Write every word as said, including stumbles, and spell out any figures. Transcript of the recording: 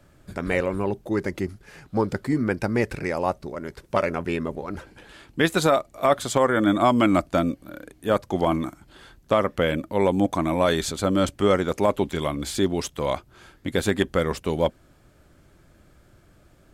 Meillä on ollut kuitenkin monta kymmentä metriä latua nyt parina viime vuonna. Mistä sä, Aksa Sorjonen, ammennat tämän jatkuvan tarpeen olla mukana lajissa? Sä myös pyörität Latutilanne-sivustoa, mikä sekin perustuu